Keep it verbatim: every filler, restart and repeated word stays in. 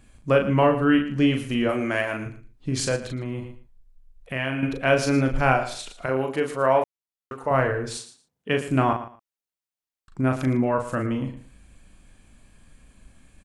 "Let Marguerite leave the young man," he said to me, "and, as in the past, I will give her all she requires. If not, nothing more from me."